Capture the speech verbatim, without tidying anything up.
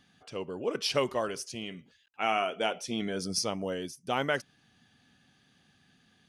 October. What a choke artist team uh, that team is in some ways. Diamondbacks